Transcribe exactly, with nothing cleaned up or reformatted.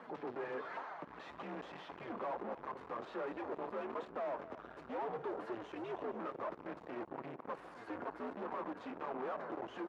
ことで始球式始球が終わった試合でございました。山本選手にホームランが出ております。先発山口直哉投手